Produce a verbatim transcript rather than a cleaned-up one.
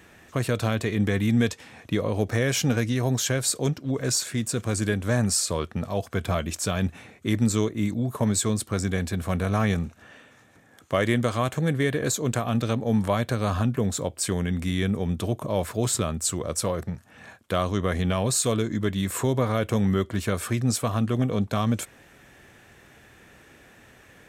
Sprecher teilte in Berlin mit, die europäischen Regierungschefs und U S-Vizepräsident Vance sollten auch beteiligt sein, ebenso E U-Kommissionspräsidentin von der Leyen. Bei den Beratungen werde es unter anderem um weitere Handlungsoptionen gehen, um Druck auf Russland zu erzeugen. Darüber hinaus solle über die Vorbereitung möglicher Friedensverhandlungen und damit